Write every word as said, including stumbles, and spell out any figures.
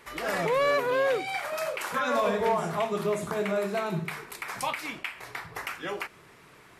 Yeah. Woo! Hello, jongens. Anders dan spelen wij eens aan. Factie. Yo.